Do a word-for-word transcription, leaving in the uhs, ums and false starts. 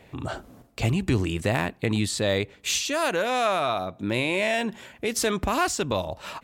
Can you believe that? And you say, shut up, man. It's impossible.